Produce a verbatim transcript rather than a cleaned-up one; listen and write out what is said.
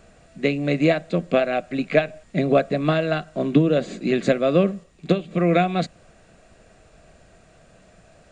de inmediato para aplicar en Guatemala, Honduras y El Salvador dos programas